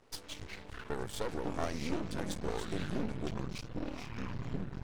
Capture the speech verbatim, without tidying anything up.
There are several high-yield text boards.